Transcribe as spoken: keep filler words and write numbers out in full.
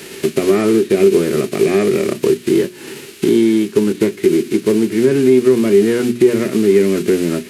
Faltaba algo, ese algo era la palabra, la poesía, y comencé a escribir. Y por mi primer libro, Marinero en Tierra, me dieron el Premio Nacional.